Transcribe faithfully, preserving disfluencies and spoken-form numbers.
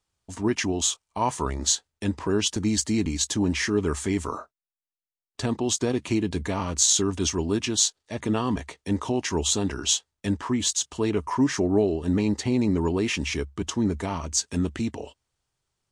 rituals, offerings, and prayers to these deities to ensure their favor. Temples dedicated to gods served as religious, economic, and cultural centers, and priests played a crucial role in maintaining the relationship between the gods and the people.